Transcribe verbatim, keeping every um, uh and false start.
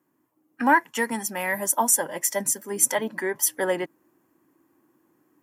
Mark Juergensmeyer has also extensively studied groups related